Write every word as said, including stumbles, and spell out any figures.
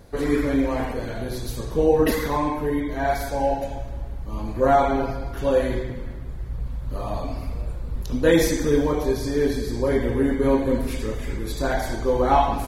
Anything like that. This is for culverts, concrete, asphalt, um, gravel, clay. Um, and basically what this is is a way to rebuild infrastructure. This tax will go out and